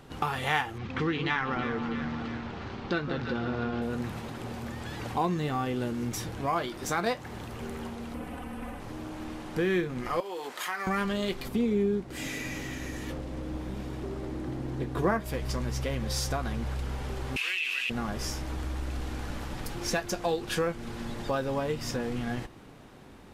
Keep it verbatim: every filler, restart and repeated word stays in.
I am Green Arrow. Dun dun dun. On the island. Right, is that it? Boom. Oh, panoramic view. The graphics on this game is stunning. Really, really nice. Set to ultra, by the way, so, you know.